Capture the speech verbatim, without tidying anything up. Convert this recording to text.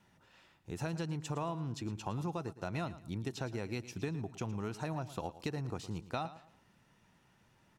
사연자님처럼 지금 전소가 됐다면 임대차 계약의 주된 목적물을 사용할 수 없게 된 것이니까